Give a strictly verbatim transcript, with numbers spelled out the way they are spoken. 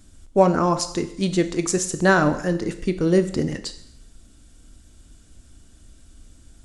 One asked if Egypt existed now and if people lived in it.